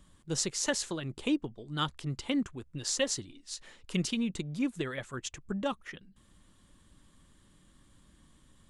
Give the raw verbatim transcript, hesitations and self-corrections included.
The successful and capable, not content with necessities, continue to give their efforts to production.